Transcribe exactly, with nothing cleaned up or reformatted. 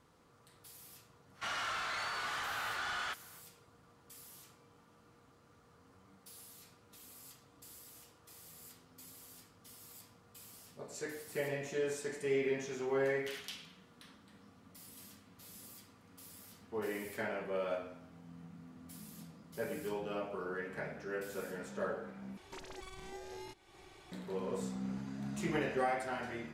About six to ten inches, six to eight inches away. Avoid any kind of uh, heavy buildup or any kind of drips that are going to start close. Two minute dry time.